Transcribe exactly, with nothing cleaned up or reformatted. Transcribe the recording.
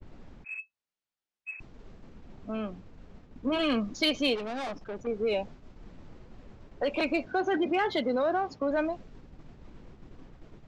Mh. Mh, sì, sì, li conosco, sì, sì. E che che cosa ti piace di loro, scusami?